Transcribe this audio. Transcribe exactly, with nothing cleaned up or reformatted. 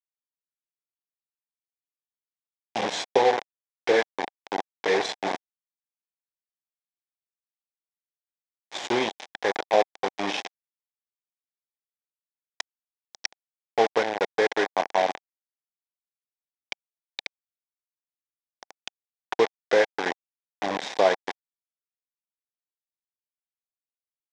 Switch at off position. Open the battery compartment. Put battery inside.